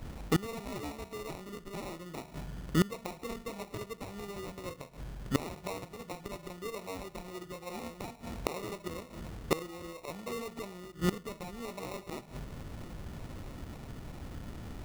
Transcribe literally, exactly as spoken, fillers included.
இன்னொரு கிராமத்தோட அவங்களுக்கு இருந்தா இந்த பத்து லட்சம் மக்களுக்கு தண்ணி வேணும். யாழ்ப்பாணத்துல பத்து லட்சம் பேர் ஒரு நாள் தண்ணி குடிக்கிறாங்க. அவர்களுக்கு ஒரு ஒரு ஐம்பது லட்சம் இருக்க தண்ணி ஒரு நாளைக்கு